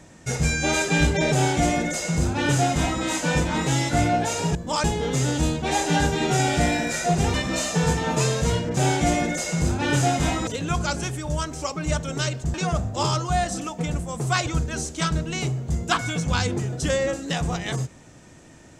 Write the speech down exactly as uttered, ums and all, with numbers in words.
It look as if you want trouble here tonight. You're always looking for fight. You this candidly. That is why the jail never ends.